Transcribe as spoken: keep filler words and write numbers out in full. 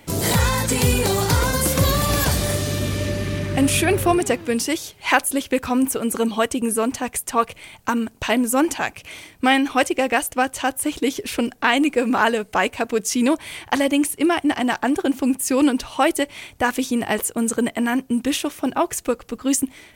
Radio Einen schönen Vormittag wünsche ich. Herzlich willkommen zu unserem heutigen Sonntagstalk am Palmsonntag. Mein heutiger Gast war tatsächlich schon einige Male bei Cappuccino, allerdings immer in einer anderen Funktion, und heute darf ich ihn als unseren ernannten Bischof von Augsburg begrüßen.